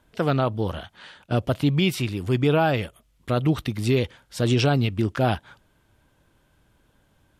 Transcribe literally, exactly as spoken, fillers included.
этого набора потребители, выбирая продукты, где содержание белка